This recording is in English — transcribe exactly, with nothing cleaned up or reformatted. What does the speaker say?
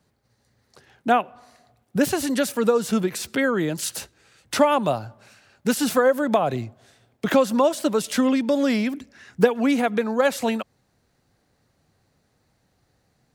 Now, this isn't just for those who've experienced trauma. This is for everybody, because most of us truly believed that we have been wrestling